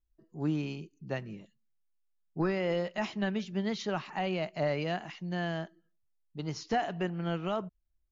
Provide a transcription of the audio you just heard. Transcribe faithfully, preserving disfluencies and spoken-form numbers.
ودانيال. وإحنا مش بنشرح آية آية، إحنا بنستقبل من الرب